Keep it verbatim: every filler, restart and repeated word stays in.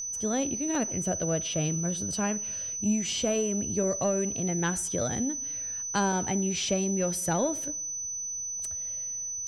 You can kind of insert the word shame most of the time. You shame your own inner masculine um, and you shame yourself.